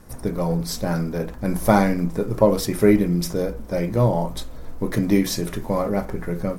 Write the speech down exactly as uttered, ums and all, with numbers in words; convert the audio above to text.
the gold standard and found that the policy freedoms that they got were conducive to quite rapid recovery.